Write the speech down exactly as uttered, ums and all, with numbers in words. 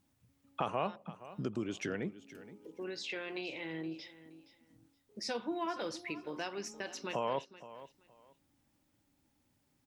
Uh-huh. Uh-huh. The Buddha's journey. The Buddha's journey. And so who are those people? That was, that's my, uh, that's my